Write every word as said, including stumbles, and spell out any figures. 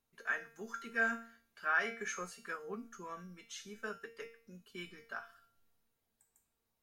Ein wuchtiger, dreigeschossiger Rundturm mit schiefergedecktem Kegeldach.